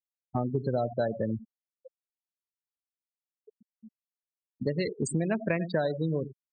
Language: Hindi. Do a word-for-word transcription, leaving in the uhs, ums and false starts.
हाँ गुजरात टाइटन। जैसे इसमें ना फ्रेंचाइजिंग होती